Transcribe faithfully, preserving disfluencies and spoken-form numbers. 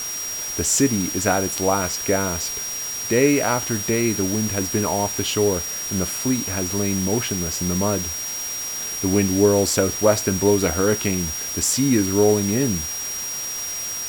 The city is at its last gasp. Day after day the wind has been off the shore, and the fleet has lain motionless in the mud. The wind whirls southwest and blows a hurricane. The sea is rolling in.